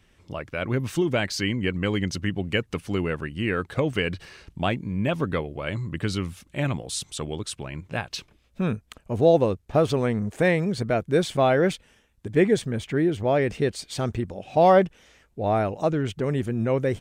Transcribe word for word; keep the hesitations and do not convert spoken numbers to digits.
Like that, we have a flu vaccine, yet millions of people get the flu every year. COVID might never go away because of animals, so we'll explain that. Hmm. Of all the puzzling things about this virus, the biggest mystery is why it hits some people hard, while others don't even know they